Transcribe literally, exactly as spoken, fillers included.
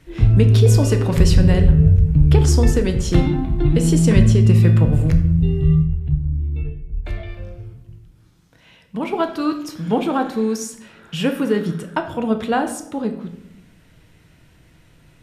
Mais qui sont ces professionnels? Quels sont ces métiers? Et si ces métiers étaient faits pour vous? Bonjour à toutes, bonjour à tous. Je vous invite à prendre place pour écouter.